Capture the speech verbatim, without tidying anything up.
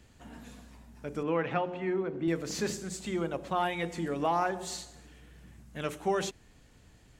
Let the Lord help you and be of assistance to you in applying it to your lives. And of course,